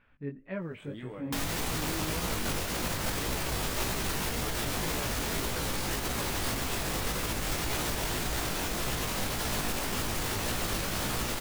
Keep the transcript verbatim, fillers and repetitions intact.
did ever such you a thing.